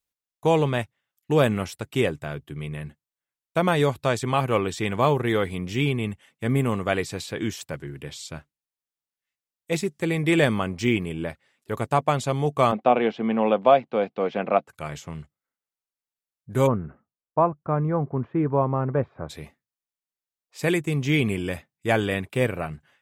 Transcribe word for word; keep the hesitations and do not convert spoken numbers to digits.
kolme. Luennosta kieltäytyminen. Tämä johtaisi mahdollisiin vaurioihin Jeanin ja minun välisessä ystävyydessä. Esittelin dilemman Jeanille, joka tapansa mukaan tarjosi minulle vaihtoehtoisen ratkaisun. Don, palkkaan jonkun siivoamaan vessasi. Selitin Jeanille jälleen kerran,